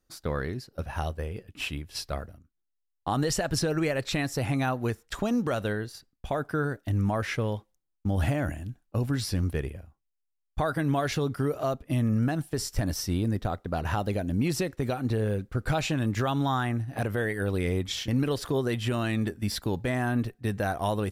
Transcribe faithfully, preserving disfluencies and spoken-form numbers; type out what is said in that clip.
stories of how they achieved stardom. On this episode, we had a chance to hang out with twin brothers, Parker and Marshall Mulherin, over Zoom video. Parker and Marshall grew up in Memphis, Tennessee, and they talked about how they got into music. They got into percussion and drumline at a very early age. In middle school, they joined the school band, did that all the way